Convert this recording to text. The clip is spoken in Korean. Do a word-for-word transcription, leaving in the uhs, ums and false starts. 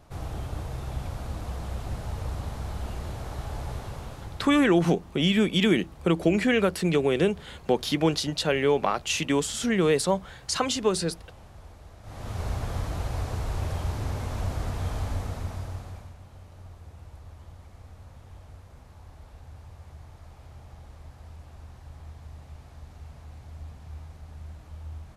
토요일 오후, 일요, 일요일 그리고 공휴일 같은 경우에는 뭐 기본 진찰료, 마취료, 수술료에서 삼십 퍼센트